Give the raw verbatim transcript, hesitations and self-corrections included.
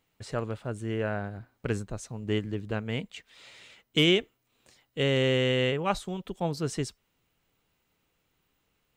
Marcelo vai fazer a apresentação dele devidamente. E é, o assunto, como vocês